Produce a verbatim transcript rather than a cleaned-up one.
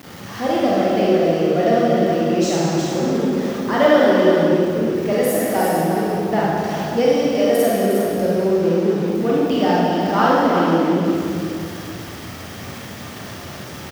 ಹರಿದ ಬಟ್ಟೆಯಲ್ಲಿ ಬಡವನಂತೆ ವೇಷ ಹಾಕಿಕೊಂಡು ಅರಮನೆಯಲ್ಲಿ ಕೆಲಸಕ್ಕಾಗಿ ಅಂತ ಎಲ್ಲಿ ಕೆಲಸ ನಡೆಸುತ್ತದೋ ಎಂದು ಒಂಟಿಯಾಗಿ ಕಾಲು